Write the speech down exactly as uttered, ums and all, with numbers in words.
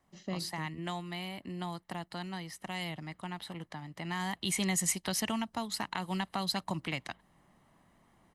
O sea, Perfecto. no me, no trato de no distraerme con absolutamente nada. Y si necesito hacer una pausa, hago una pausa completa.